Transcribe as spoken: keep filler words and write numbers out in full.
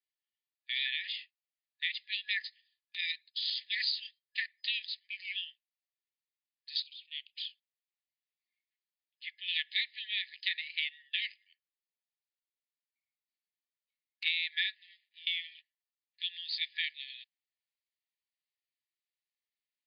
Eles permitem Suécia quatorze milhões de Estados Unidos. Que pour un peuple africain est énorme. Et maintenant, ils commencent à faire